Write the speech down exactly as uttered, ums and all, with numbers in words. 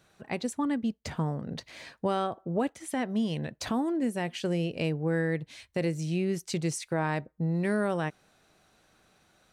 I just want to be toned. Well, what does that mean? Toned is actually a word that is used to describe neural activity.